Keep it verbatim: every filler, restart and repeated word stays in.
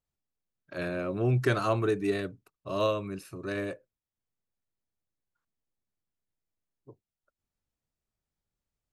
آه ممكن عمرو دياب. اه من الفراق.